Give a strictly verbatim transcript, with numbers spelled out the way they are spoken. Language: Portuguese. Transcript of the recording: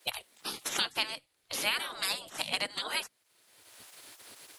Só que ele, geralmente, ele não